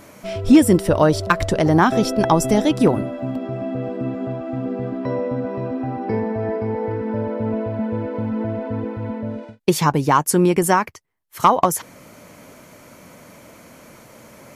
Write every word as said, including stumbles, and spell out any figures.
Hier sind für euch aktuelle Nachrichten aus der Region. Ich habe Ja zu mir gesagt. Frau aus